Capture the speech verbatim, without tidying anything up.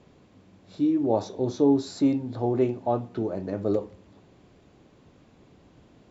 he was also seen holding onto an envelope